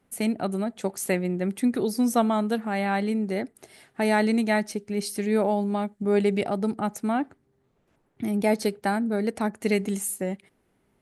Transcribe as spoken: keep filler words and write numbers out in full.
Senin adına çok sevindim. Çünkü uzun zamandır hayalindi. Hayalini gerçekleştiriyor olmak, böyle bir adım atmak e, gerçekten böyle takdir edilisi.